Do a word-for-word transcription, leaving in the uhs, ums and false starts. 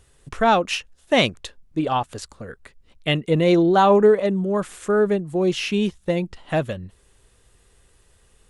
Prouch thanked the office clerk, and in a louder and more fervent voice she thanked heaven.